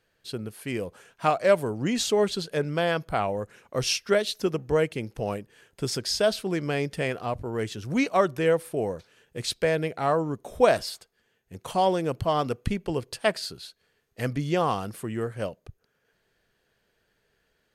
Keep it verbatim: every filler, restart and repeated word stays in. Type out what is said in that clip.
in the field. However, resources and manpower are stretched to the breaking point to successfully maintain operations. We are therefore expanding our request and calling upon the people of Texas and beyond for your help.